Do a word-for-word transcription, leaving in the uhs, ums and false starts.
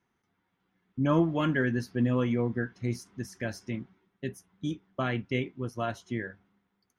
No wonder this vanilla yogurt tastes disgusting. Its eat-by date was last year.